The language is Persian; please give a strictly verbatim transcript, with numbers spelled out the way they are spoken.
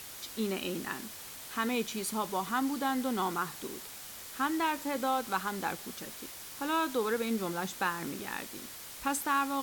اینه عیناً. همه چیزها با هم بودند و نامحدود، هم در تعداد و هم در کوچکی. حالا دوباره به این جملهش برمیگردیم. پس در واقع